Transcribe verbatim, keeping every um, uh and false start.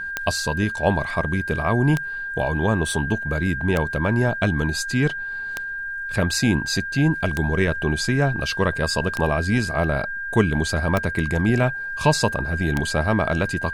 الصديق عمر حربيت العوني، وعنوانه صندوق بريد مئة وثمانية المنستير خمسين ستين الجمهورية التونسية. نشكرك يا صديقنا العزيز على كل مساهمتك الجميلة، خاصة هذه المساهمة التي